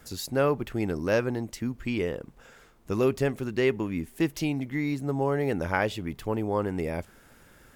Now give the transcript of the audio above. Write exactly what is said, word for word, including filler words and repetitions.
to snow between eleven and two p.m. The low temp for the day will be fifteen degrees in the morning, and the high should be twenty-one in the afternoon.